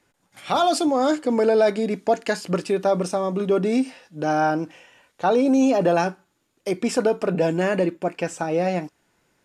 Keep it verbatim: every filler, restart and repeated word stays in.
Halo semua, kembali lagi di podcast Bercerita Bersama Beli Dodi. Dan kali ini adalah episode perdana dari podcast saya yang